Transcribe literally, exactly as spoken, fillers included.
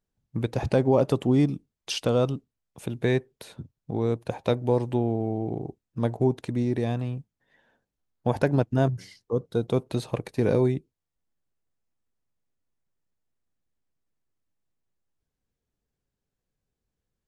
بتحتاج وقت طويل تشتغل في البيت، وبتحتاج برضو مجهود كبير يعني، ومحتاج ما تنامش، تقعد تقعد تسهر كتير قوي.